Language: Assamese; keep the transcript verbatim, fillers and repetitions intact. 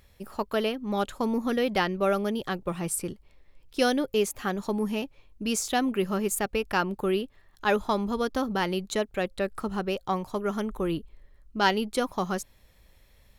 সকলে মঠসমূহলৈ দান বৰঙণি আগবঢ়াইছিল কিয়নো এই স্থানসমূহে বিশ্ৰামগৃহ হিচাপে কাম কৰি আৰু সম্ভৱতঃ বাণিজ্যত প্ৰত্যক্ষভাৱে অংশগ্ৰহণ কৰি বাণিজ্যক সহজ